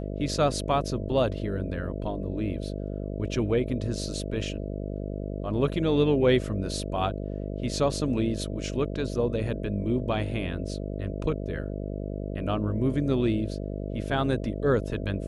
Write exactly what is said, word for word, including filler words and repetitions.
he saw spots of blood here and there upon the leaves, which awakened his suspicion. On looking a little way from this spot, he saw some leaves which looked as though they had been moved by hands and put there, and on removing the leaves, he found that the earth had been